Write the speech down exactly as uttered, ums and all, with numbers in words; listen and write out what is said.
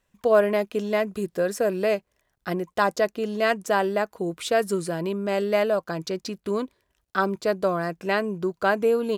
पोरण्या किल्ल्यांत भितर सरले आनी ताच्या किल्ल्यांत जाल्ल्या खुबश्या झुजांनी मेल्ल्या लोकांचें चिंतून आमच्या दोळ्यांतल्यान दुकां देंवलीं.